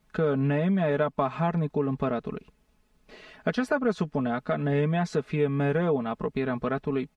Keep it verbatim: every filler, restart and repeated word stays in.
că Neemia era paharnicul împăratului. Aceasta presupunea ca Neemia să fie mereu în apropierea împăratului